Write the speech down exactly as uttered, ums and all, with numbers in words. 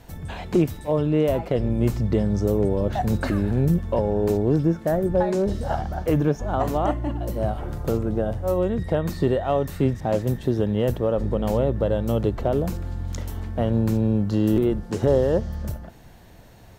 If only I can meet Denzel Washington or who's this guy by the way? Idris Elba. Yeah, that's the guy. Uh, when it comes to the outfits, I haven't chosen yet what I'm gonna wear, but I know the color and the hair.